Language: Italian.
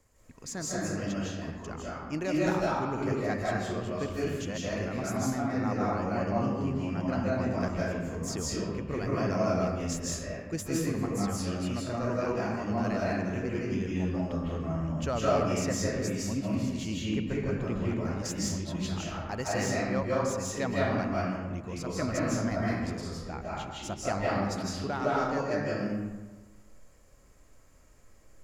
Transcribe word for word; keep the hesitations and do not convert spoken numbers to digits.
Senza che noi ce ne accorgiamo. In realtà quello che accade sulla superficie è che la nostra mente lavora in modo continuo una grande quantità di informazioni che provengono dall'ambiente esterno. Queste informazioni sono catalogate in modo da rendere prevedibile il mondo attorno a noi. Ciò avviene sia per stimoli fisici che per quanto riguarda gli stimoli sociali. Ad esempio, se entriamo in un bagno pubblico, sappiamo esattamente cosa aspettarci, sappiamo come è strutturato e abbiamo